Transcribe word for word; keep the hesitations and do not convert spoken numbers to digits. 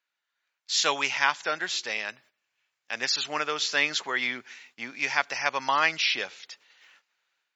So we have to understand, and this is one of those things where you, you, you have to have a mind shift.